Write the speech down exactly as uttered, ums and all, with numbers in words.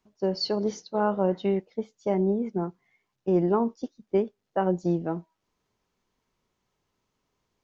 porte sur l'histoire du christianisme et l'Antiquité tardive.